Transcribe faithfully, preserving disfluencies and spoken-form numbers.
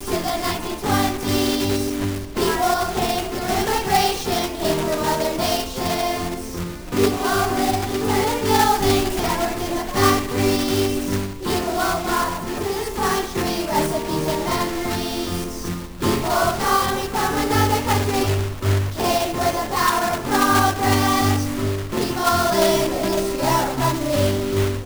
To the nineteen twenties, people came through immigration, came from other nations. People lived in wooden buildings and worked in the factories. People brought food to this country, recipes and memories. People coming from another country came with the power of progress. People in the history of our country.